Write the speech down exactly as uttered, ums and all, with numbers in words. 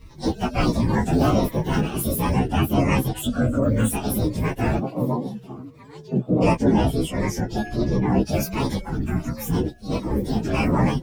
Hitapäisen huoltojärjestetään sisällöltään sellaiseksi kuin kunnassa esiintyvä tarve edellyttää. Meillä tulee siis olla subjektiivinen oikeus päihdekuntoutukseen ja kuntien tulee huolehtia